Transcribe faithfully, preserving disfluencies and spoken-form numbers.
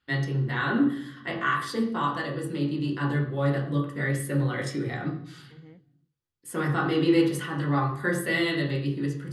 Menting them, I actually thought that it was maybe the other boy that looked very similar to him. Mhm. So I thought maybe they just had the wrong person and maybe he was